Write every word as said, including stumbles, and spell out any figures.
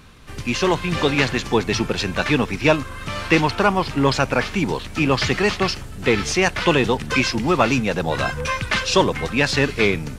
Y solo cinco días después de su presentación oficial, te mostramos los atractivos y los secretos del SEAT Toledo y su nueva línea de moda. Solo podía ser en